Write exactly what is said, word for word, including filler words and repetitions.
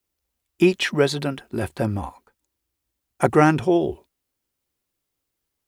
Each resident left their mark. A grand hall.